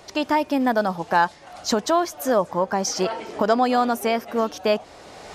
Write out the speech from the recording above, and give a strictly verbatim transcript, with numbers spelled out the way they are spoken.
式体験などのほか、書調室を公開し、子ども用の制服を着て